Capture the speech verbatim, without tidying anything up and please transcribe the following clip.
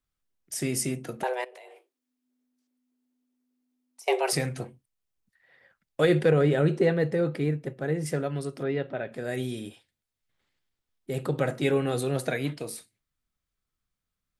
Sí, sí, totalmente. Cien por ciento. Oye, pero y ahorita ya me tengo que ir. ¿Te parece si hablamos otro día para quedar y, y ahí compartir unos, unos traguitos?